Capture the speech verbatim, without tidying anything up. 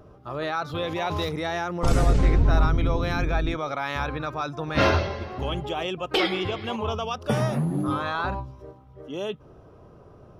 अबे यार सोएब यार देख रहा है यार मुरादाबाद के कितना हरामी लोग हैं यार, गाली बक रहा है यार बिना फालतू में यार। कौन जाहिल बदतमीज है अपने मुरादाबाद का है? हाँ यार ये